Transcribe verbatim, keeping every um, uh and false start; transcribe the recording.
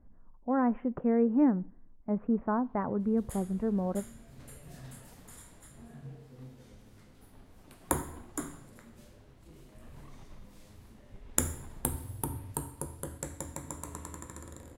or I should carry him, as he thought that would be a pleasanter mode of